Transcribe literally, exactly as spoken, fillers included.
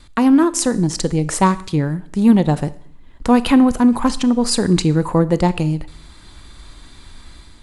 I am not certain as to the exact year, the unit of it, though I can with unquestionable certainty record the decade.